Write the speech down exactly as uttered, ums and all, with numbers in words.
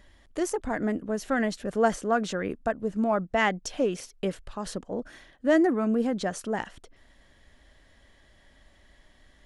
This apartment was furnished with less luxury, but with more bad taste, if possible, than the room we had just left.